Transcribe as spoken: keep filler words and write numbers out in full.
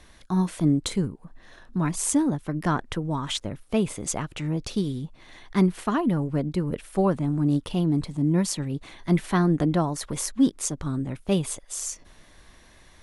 Often, too, Marcella forgot to wash their faces after a tea, and Fido would do it for them when he came into the nursery and found the dolls with sweets upon their faces.